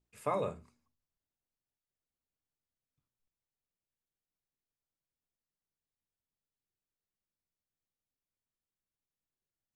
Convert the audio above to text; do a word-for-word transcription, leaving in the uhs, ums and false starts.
Fala.